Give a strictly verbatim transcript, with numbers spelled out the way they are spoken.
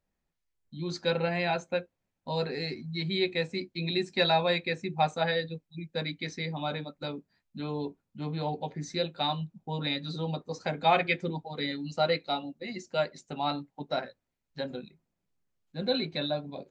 Use कर रहे हैं आज तक। और ए, यही एक ऐसी, इंग्लिश के अलावा एक ऐसी भाषा है जो पूरी तरीके से हमारे मतलब जो जो भी ऑफिशियल काम हो रहे हैं, जो जो मतलब सरकार के थ्रू हो रहे हैं, उन सारे कामों में इसका इस्तेमाल होता है जनरली। जनरली क्या, लगभग